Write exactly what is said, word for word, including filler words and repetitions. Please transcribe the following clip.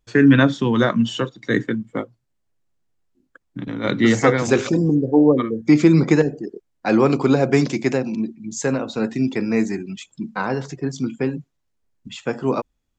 الفيلم نفسه لا، مش شرط تلاقي فيلم فعلا. لا دي بالظبط، حاجة زي الفيلم اللي هو مختلفة. ال- في فيلم كده الوانه كلها بينك كده، من من سنه او سنتين كان نازل، مش عايز افتكر اسم الفيلم، مش فاكره